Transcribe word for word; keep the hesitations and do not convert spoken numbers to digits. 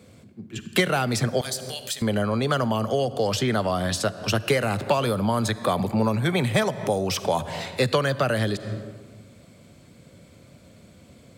keräämisen ohessa popsiminen on nimenomaan ok siinä vaiheessa, kun sä keräät paljon mansikkaa, mutta mun on hyvin helppo uskoa, että on epärehellistä